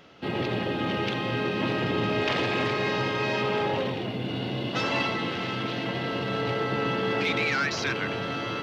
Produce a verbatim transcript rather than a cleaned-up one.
P D I centered.